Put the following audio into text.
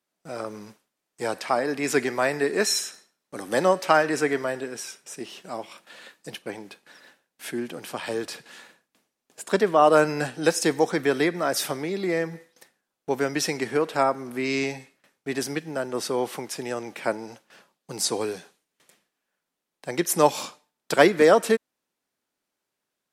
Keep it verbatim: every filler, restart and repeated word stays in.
ähm, ja, Teil dieser Gemeinde ist, oder wenn er Teil dieser Gemeinde ist, sich auch entsprechend fühlt und verhält. Das dritte war dann letzte Woche, wir leben als Familie, wo wir ein bisschen gehört haben, wie, wie das Miteinander so funktionieren kann und soll. Dann gibt es noch drei Werte,